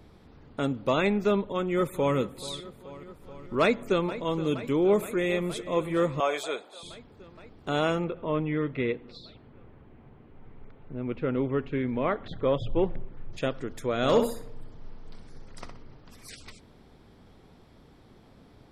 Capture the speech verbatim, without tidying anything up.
and bind them on your foreheads. Write them on the door frames of your houses and on your gates. And then we turn over to Mark's Gospel, chapter twelve.